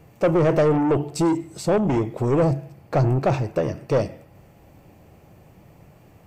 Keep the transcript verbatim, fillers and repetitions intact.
特別係第六節所描繪咧，更加係得人驚。